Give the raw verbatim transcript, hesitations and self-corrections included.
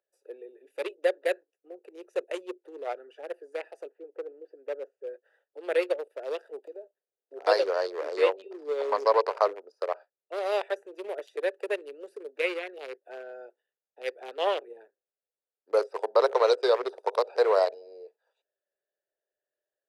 ال ال الفريق ده بجد ممكن يكسب أي بطولة، أنا مش عارف إزاي حصل فيهم كده الموسم ده، بس هم رجعوا في أواخره كده وبدأوا أيوه أيوه أيوه تاني و هم ظبطوا حالهم الصراحة. اه اه حاسس ان دي مؤشرات كده ان الموسم الجاي يعني هيبقى هيبقى نار يعني. بس خد بالك هم لسه بيعملوا صفقات حلوة يعني